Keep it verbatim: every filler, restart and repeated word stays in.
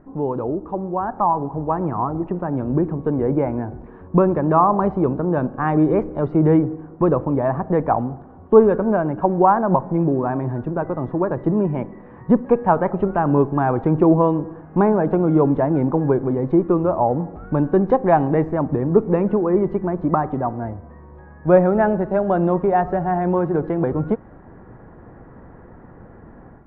vừa đủ, không quá to cũng không quá nhỏ, giúp chúng ta nhận biết thông tin dễ dàng nè. Bên cạnh đó, máy sử dụng tấm nền I P S L C D với độ phân giải là H D cộng. Tuy là tấm nền này không quá nó bật nhưng bù lại màn hình chúng ta có tần số quét là chín mươi héc, giúp các thao tác của chúng ta mượt mà và trơn tru hơn, mang lại cho người dùng trải nghiệm công việc và giải trí tương đối ổn. Mình tin chắc rằng đây sẽ là một điểm rất đáng chú ý cho chiếc máy chỉ ba triệu đồng này. Về hiệu năng thì theo mình, Nokia C hai hai mươi sẽ được trang bị con chip